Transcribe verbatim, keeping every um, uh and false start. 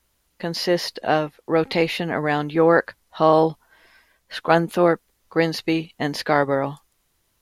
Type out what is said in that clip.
Consist of rotation around York, Hull, Scunthorpe, Grimsby and Scarborough.